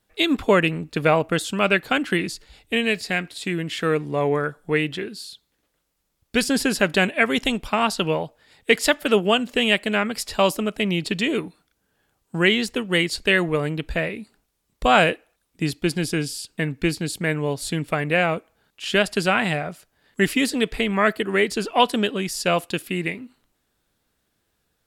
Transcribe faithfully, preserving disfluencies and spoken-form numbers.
importing developers from other countries in an attempt to ensure lower wages. Businesses have done everything possible except for the one thing economics tells them that they need to do: raise the rates they are willing to pay. But these businesses and businessmen will soon find out, just as I have, refusing to pay market rates is ultimately self-defeating.